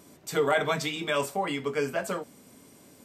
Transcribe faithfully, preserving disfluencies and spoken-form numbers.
to write a bunch of emails for you, because that's a